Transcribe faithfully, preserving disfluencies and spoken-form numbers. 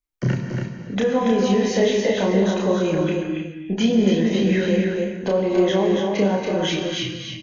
Devant mes yeux s'agitait un monstre horrible, digne de figurer dans les légendes tératologiques.